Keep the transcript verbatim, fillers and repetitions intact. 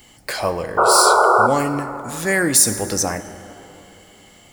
Colors. One very simple design.